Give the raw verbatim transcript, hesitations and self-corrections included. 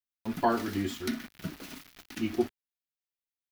one part reducer, equal